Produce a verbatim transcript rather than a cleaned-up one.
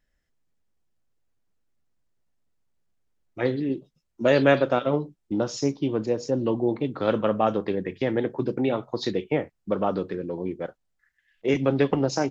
भाई जी, भाई मैं बता रहा हूँ, नशे की वजह से लोगों के घर बर्बाद होते हुए देखे हैं। मैंने खुद अपनी आंखों से देखे हैं बर्बाद होते हुए लोगों के घर। एक बंदे को नशा